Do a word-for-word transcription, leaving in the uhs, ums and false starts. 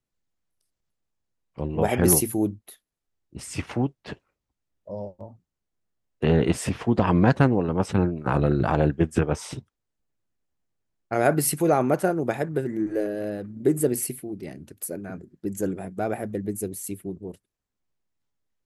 الله وبحب حلو. السي فود. السي فود. اه. آه، السي فود عامة ولا مثلا على ال- على البيتزا بس؟ انا بحب السي فود عامة، وبحب البيتزا بالسي فود. يعني انت بتسألني عن البيتزا اللي بحبها، بحب البيتزا بالسي فود برضه.